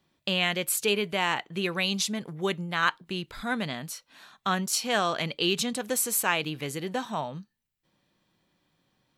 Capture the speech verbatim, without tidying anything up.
And it stated that the arrangement would not be permanent until an agent of the society visited the home,